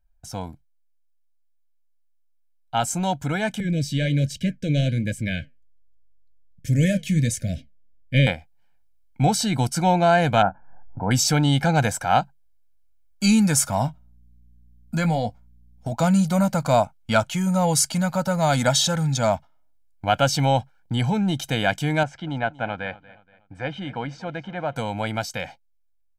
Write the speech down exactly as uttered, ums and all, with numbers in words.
そう。明日のプロ野球の試合のチケットがあるんですが。プロ野球ですか。ええ。もしご都合が合えば、ご一緒にいかがですか？いいんですか？でも、他にどなたか野球がお好きな方がいらっしゃるんじゃ。私も日本に来て野球が好きになったので、ぜひご一緒できればと思いまして。